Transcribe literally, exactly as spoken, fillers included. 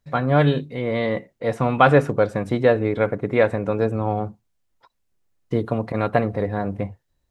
Español eh, eh, son bases súper sencillas y repetitivas, entonces no, sí, como que no tan interesante.